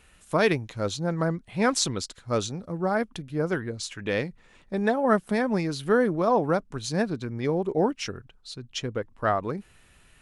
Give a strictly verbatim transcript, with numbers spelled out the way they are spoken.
fighting cousin and my handsomest cousin arrived together yesterday, and now our family is very well represented in the old orchard," said Chebec proudly.